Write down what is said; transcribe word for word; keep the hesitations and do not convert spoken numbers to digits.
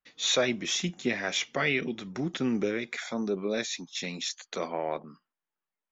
Sy besykje har spijeld bûten berik fan de belastingtsjinst te hâlden.